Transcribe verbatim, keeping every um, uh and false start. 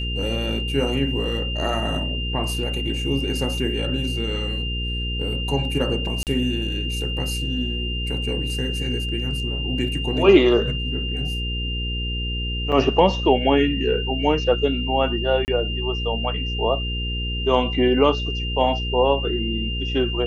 euh, tu arrives euh, à penser à quelque chose et ça se réalise euh, euh, comme tu l'avais pensé. Je ne sais pas si tu as, tu as eu ces, ces expériences-là ou bien tu connais Oui, euh, ces expériences. non, je pense qu'au moins, euh, au moins chacun de nous a déjà eu à vivre ça au moins une fois. Donc, euh, lorsque tu penses fort et que tu veux